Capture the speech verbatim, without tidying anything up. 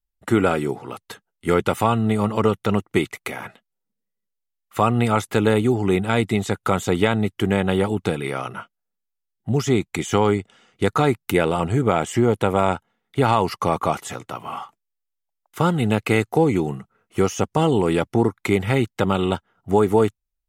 Kyläjuhlat, joita Fanny on odottanut pitkään. Fanny astelee juhliin äitinsä kanssa jännittyneenä ja uteliaana. Musiikki soi ja kaikkialla on hyvää syötävää ja hauskaa katseltavaa. Fanny näkee kojun, jossa palloja purkkiin heittämällä voi voittaa